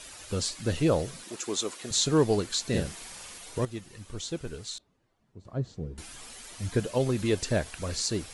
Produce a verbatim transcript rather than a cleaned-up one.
The, the hill, which was of considerable extent, yeah. rugged and precipitous, was isolated, and could only be attacked by sea.